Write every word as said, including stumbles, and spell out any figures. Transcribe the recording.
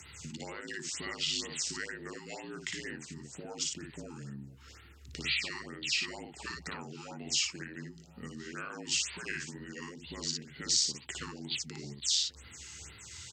Blinding flashes of flame no longer came from the forest before him. The shamans shall quit their horrible screaming, and the air was free from the unpleasant hiss of countless bullets.